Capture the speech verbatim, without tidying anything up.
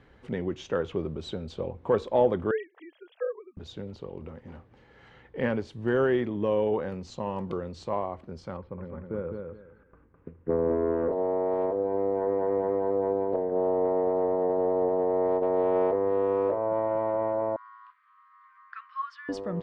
which starts with a bassoon solo. Of course, all the great pieces start with a bassoon solo, don't you know? And it's very low and somber and soft and sounds something like this. Composers from